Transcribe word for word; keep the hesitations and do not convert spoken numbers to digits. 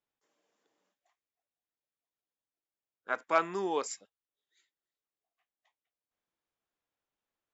от поноса